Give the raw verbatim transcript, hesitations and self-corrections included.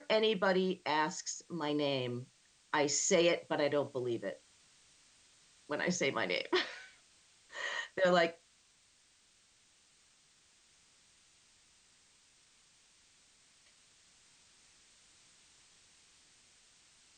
anybody asks my name, I say it, but I don't believe it when I say my name. They're like,